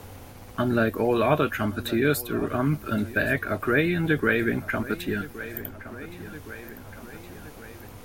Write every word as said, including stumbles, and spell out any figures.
Unlike all other trumpeters, the rump and back are grey in the Gray-winged trumpeter.